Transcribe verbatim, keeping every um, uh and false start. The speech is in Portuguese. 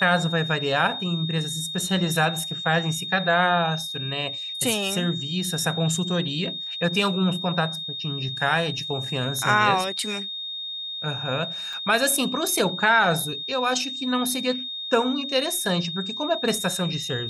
caso vai variar, tem empresas especializadas que fazem esse cadastro, né? Esse Sim. serviço, essa consultoria. Eu tenho alguns contatos para te indicar, é de confiança Ah, mesmo. ótimo. Aham. Mas assim, para o seu caso, eu acho que não seria tão interessante, porque como é prestação de